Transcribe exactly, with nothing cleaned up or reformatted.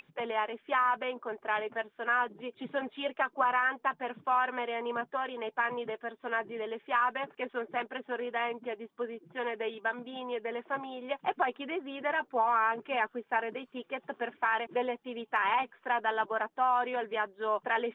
speleare fiabe, incontrare i personaggi. Ci sono circa quaranta performer e animatori nei panni dei personaggi delle fiabe, che sono sempre sorridenti, a disposizione dei bambini e delle famiglie, e poi chi desidera può anche acquistare dei ticket per fare delle attività extra, dal laboratorio al viaggio tra le